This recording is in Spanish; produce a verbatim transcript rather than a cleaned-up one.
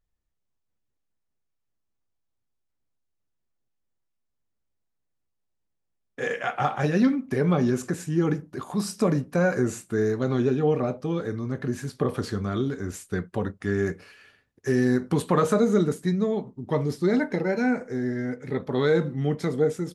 Eh, a- ahí hay un tema y es que sí, ahorita, justo ahorita, este, bueno, ya llevo rato en una crisis profesional, este, porque, eh, pues por azares del destino, cuando estudié la carrera, eh, reprobé muchas veces